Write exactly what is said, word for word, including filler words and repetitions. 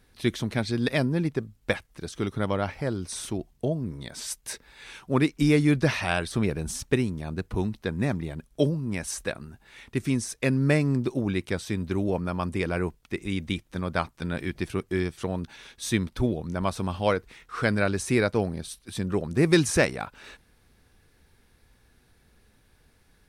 uttryck som kanske ännu lite bättre skulle kunna vara hälsoångest. Och det är ju det här som är den springande punkten, nämligen ångesten. Det finns en mängd olika syndrom när man delar upp det i ditten och datten utifrån utifrån symptom, när man som har ett generaliserat ångestsyndrom. Det vill säga